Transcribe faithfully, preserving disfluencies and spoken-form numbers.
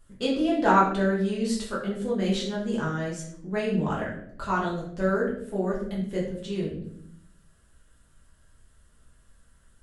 Indian doctor used for inflammation of the eyes, rainwater, caught on the third, fourth, and fifth of June.